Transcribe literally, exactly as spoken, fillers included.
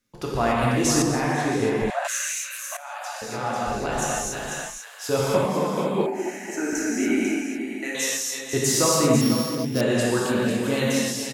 multiply, and this is actually a blessing. God blesses us. So, so to me, it's, it's something that is working against